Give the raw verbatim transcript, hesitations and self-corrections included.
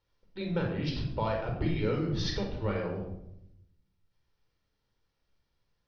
Been managed by Abellio ScotRail.